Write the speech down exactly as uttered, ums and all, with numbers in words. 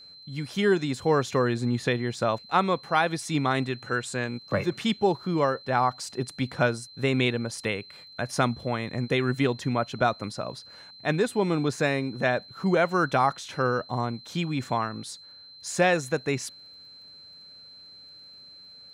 you hear these horror stories and you say to yourself, I'm a privacy-minded person. Right. The people who are doxxed, it's because they made a mistake at some point and they revealed too much about themselves. And this woman was saying that whoever doxxed her on Kiwi Farms says that they